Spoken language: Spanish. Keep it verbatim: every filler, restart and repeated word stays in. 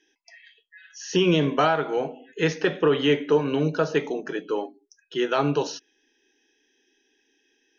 Sin embargo, este proyecto nunca se concretó, quedando